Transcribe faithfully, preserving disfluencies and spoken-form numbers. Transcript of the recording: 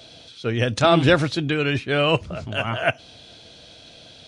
So you had Tom Jefferson doing a show. Wow.